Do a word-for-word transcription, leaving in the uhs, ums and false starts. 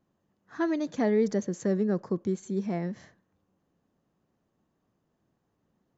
how many calories does a serving of Kopi C have